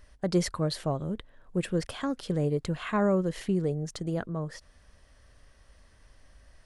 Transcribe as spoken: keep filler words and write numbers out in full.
A discourse followed, which was calculated to harrow the feelings to the utmost.